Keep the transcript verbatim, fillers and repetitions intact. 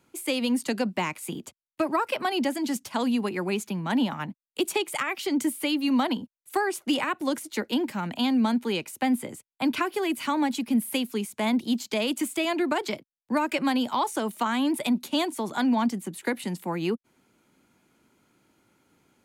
savings took a backseat. But Rocket Money doesn't just tell you what you're wasting money on. It takes action to save you money. First, the app looks at your income and monthly expenses and calculates how much you can safely spend each day to stay under budget. Rocket Money also finds and cancels unwanted subscriptions for you